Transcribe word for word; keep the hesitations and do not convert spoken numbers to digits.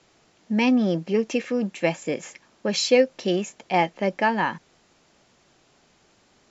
Many beautiful dresses were showcased at the gala.